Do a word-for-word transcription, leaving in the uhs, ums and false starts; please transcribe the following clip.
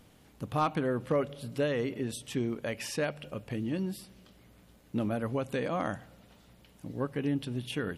The popular approach today is to accept opinions, no matter what they are, and work it into the church.